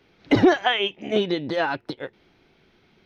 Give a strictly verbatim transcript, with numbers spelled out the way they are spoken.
I need a doctor.